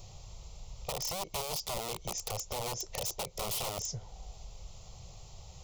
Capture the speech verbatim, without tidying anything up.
Oxy aims to meet its customers' expectations.